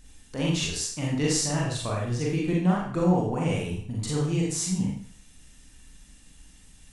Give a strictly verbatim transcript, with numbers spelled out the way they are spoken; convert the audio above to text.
anxious and dissatisfied as if he could not go away until he had seen it.